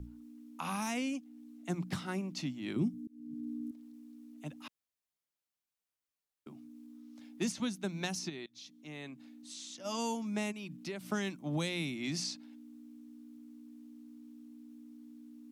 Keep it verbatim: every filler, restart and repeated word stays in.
I am kind to you, and I This was the message in so many different ways